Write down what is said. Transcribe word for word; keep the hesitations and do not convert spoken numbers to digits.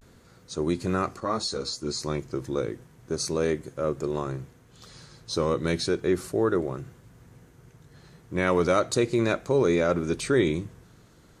So we cannot process this length of leg, this leg of the line. So it makes it a four to one. Now, without taking that pulley out of the tree,